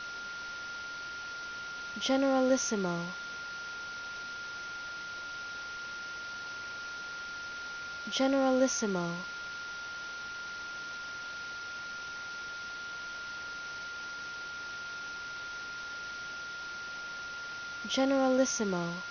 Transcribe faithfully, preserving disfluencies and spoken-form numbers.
Generalissimo, generalissimo, generalissimo.